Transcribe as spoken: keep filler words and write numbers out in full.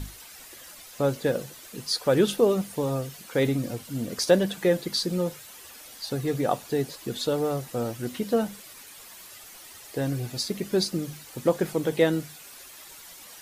But yeah, it's quite useful for creating a, an extended to-game-tick signal. So here we update the observer uh, repeater. Then we have a sticky piston, the block in front again.